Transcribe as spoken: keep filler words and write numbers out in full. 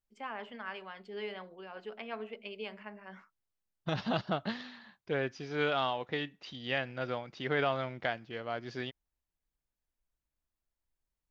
接下来去哪里玩，觉得有点无聊，就哎，要不去 A 店看看？对，其实啊，我可以体验那种体会到那种感觉吧，就是因